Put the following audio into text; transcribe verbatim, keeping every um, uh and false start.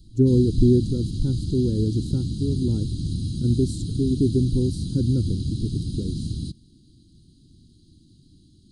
Joy appeared to have passed away as a factor of life, and this creative impulse had nothing to take its place.